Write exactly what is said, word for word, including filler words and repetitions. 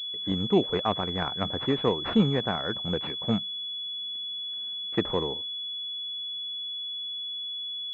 引渡回澳大利亚，让他接受性虐待儿童的指控。据透露，